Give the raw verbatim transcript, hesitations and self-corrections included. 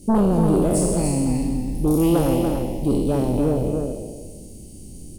นอนอยู่ราชการดูแลอยู่ยาวด้วย